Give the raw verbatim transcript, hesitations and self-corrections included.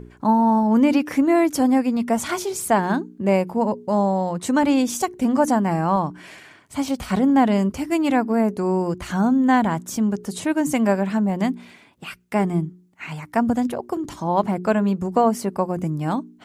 어, 오늘이 금요일 저녁이니까 사실상, 네, 고, 어, 주말이 시작된 거잖아요. 사실 다른 날은 퇴근이라고 해도 다음날 아침부터 출근 생각을 하면은 약간은, 아, 약간보단 조금 더 발걸음이 무거웠을 거거든요.